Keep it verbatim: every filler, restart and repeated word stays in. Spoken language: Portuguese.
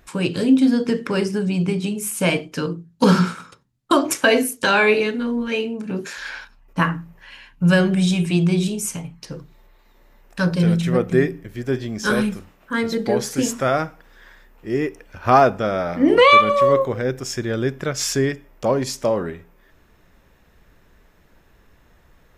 Foi antes ou depois do Vida de Inseto? O Toy Story, eu não lembro. Tá, vamos de Vida de Inseto. Alternativa Alternativa D. D, vida de Ai, inseto. ai, meu Deus, Resposta sim. está errada. A alternativa correta seria a letra C, Toy Story.